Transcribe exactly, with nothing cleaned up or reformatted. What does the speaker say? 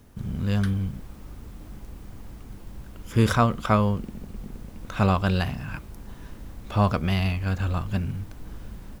เรื่องคือเขาเขาทะเลาะกันแรงครับพ่อกับแม่ก็ทะเลาะกัน